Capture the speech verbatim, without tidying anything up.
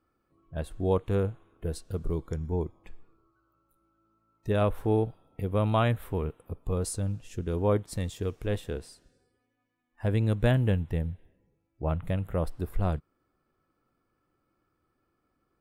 as water does a broken boat. Therefore, ever mindful, a person should avoid sensual pleasures. Having abandoned them, one can cross the flood.